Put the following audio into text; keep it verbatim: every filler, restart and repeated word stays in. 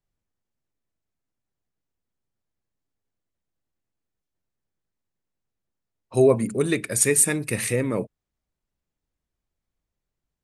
هو بيقول لك اساسا كخامه